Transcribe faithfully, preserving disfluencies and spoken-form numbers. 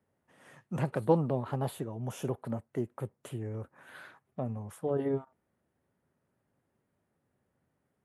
なんかどんどん話が面白くなっていくっていう、あの、そういう